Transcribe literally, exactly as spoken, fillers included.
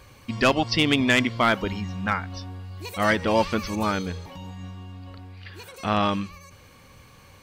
He double teaming ninety-five, but he's not. All right, the offensive lineman. Um,